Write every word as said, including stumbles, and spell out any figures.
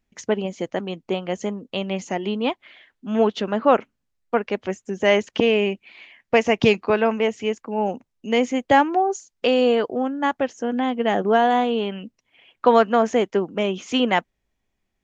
experiencia también tengas en, en esa línea, mucho mejor, porque pues tú sabes que pues aquí en Colombia sí es como necesitamos eh, una persona graduada en, como no sé, tu medicina,